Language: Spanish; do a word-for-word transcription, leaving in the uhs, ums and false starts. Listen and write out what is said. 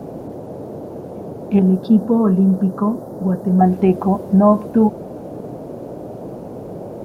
El equipo olímpico guatemalteco no obtuvo